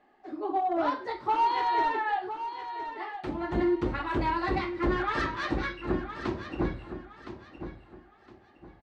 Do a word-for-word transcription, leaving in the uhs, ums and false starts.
খাবার দেওয়া লাগে একখানা